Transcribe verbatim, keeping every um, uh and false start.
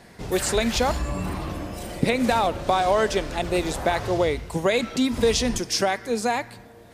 with Slingshot. Pinged out by Origen, and they just back away. Great deep vision to track the Zac.